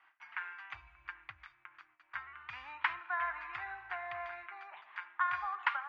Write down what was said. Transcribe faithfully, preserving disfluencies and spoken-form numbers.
Thinking about you, baby. I'm on fire.